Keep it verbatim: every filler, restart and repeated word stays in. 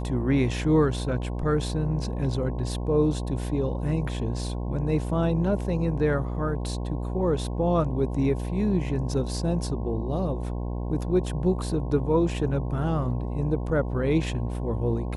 to reassure such persons as are disposed to feel anxious when they find nothing in their hearts to correspond with the effusions of sensible love with which books of devotion abound in the preparation for Holy